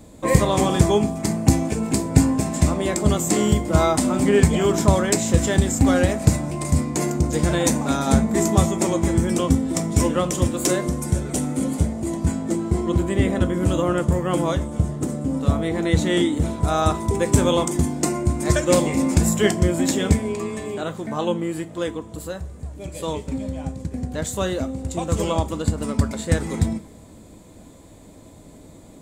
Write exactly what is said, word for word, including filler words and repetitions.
আসসালামু আলাইকুম। আমি এখন আছি হাঙ্গেরির গিওর শহরে শেচেন স্কোয়ারে, যেখানে ক্রিসমাস উপলক্ষে বিভিন্ন প্রোগ্রাম চলতেছে। প্রতিদিনই এখানে বিভিন্ন ধরনের প্রোগ্রাম হয়। তো আমি এখানে এসেই দেখতে পেলাম একদম স্ট্রিট মিউজিশিয়ান, তারা খুব ভালো মিউজিক প্লে করতেছে। সো দ্যাটস ওয়াই চিন্তা করলাম আপনাদের সাথে ব্যাপারটা শেয়ার করি।